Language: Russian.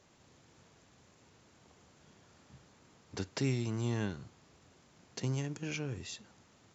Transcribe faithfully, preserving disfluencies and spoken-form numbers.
да ты не ты не обижайся